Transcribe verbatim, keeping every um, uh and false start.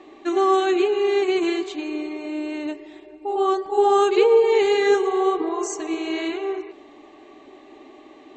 Двоечи, Он по белому свету.